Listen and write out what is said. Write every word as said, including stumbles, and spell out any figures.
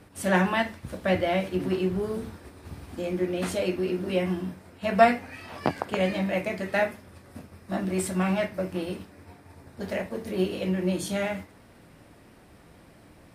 Selamat kepada ibu-ibu di Indonesia, ibu-ibu yang hebat. Kiranya mereka tetap memberi semangat bagi putra-putri Indonesia